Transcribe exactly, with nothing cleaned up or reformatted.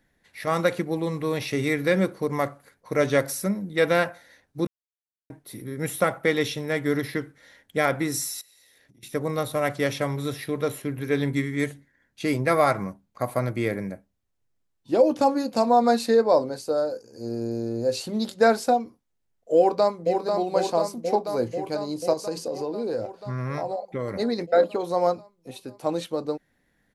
Şu andaki bulunduğun şehirde mi kurmak kuracaksın ya da bu müstakbel eşinle görüşüp ya biz işte bundan sonraki yaşamımızı şurada sürdürelim gibi bir şeyin de var mı? Kafanı bir yerinde. Ya o tabii tamamen şeye bağlı. Mesela e, ya şimdi gidersem oradan birini Oradan bulma oradan şansım çok oradan zayıf. Çünkü hani oradan insan oradan sayısı azalıyor oradan ya. Hı oradan hı, Ama doğru. ne bileyim belki o zaman işte tanışmadığım